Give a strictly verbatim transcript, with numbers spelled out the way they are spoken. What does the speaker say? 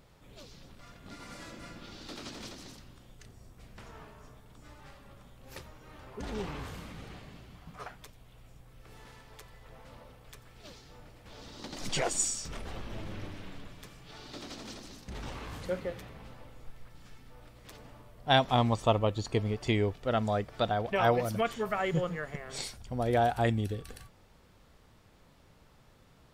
Yes! Took it. I, I almost thought about just giving it to you, but I'm like, but I, no, I want. No, it's much more valuable in your hands. I'm like, I, I need it.